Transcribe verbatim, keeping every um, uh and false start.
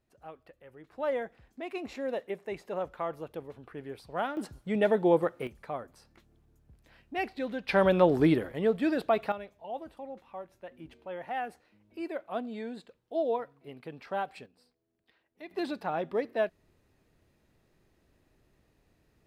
out to every player, making sure that if they still have cards left over from previous rounds, you never go over eight cards. Next, you'll determine the leader, and you'll do this by counting all the total parts that each player has, either unused or in contraptions. If there's a tie, break that